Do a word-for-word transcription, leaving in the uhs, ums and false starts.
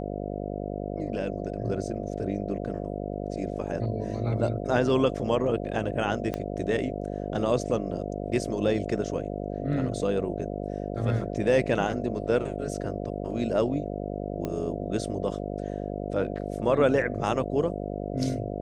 لا المد- المدرسين المفترين دول كانوا كتير في حياتنا. اه لا لا بجد. انا عايز اقول لك في مره ك- انا كان عندي في ابتدائي، انا اصلا جسمي قليل كده شويه، انا امم قصير وكده. ففي تمام. ابتدائي كان عندي مدرس كان طويل قوي و- وجسمه ضخم. ففي مره لعب معانا كوره، امم